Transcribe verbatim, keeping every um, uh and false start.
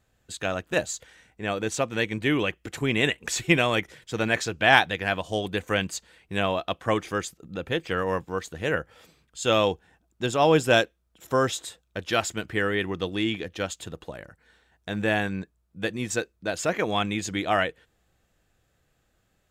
this guy like this. You know, that's something they can do like between innings, you know, like so the next at bat they can have a whole different, you know, approach versus the pitcher or versus the hitter. So there's always that first adjustment period where the league adjusts to the player. And then that needs that, that second one needs to be, all right,